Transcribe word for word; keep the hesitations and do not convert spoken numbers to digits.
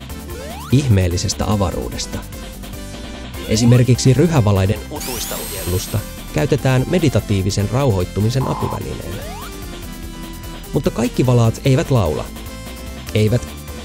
ihmeellisestä avaruudesta. Esimerkiksi ryhävalaiden utuista ujellusta käytetään meditatiivisen rauhoittumisen apuvälineenä. Mutta kaikki valaat eivät laula. Eivät